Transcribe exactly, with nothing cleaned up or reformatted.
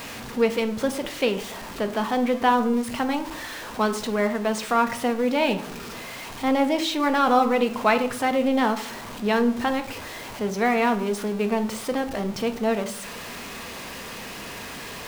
with implicit faith that the hundred thousand is coming, wants to wear her best frocks every day. And as if she were not already quite excited enough, young Pennock has very obviously begun to sit up and take notice.